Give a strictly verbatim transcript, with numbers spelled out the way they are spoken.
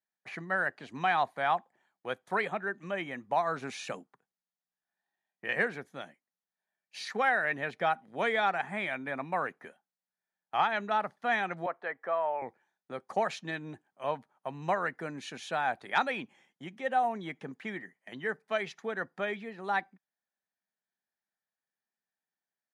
America's mouth out with three hundred million bars of soap. Yeah, here's the thing. Swearing has got way out of hand in America. I am not a fan of what they call the coarsening of American society. I mean, you get on your computer and your face Twitter pages like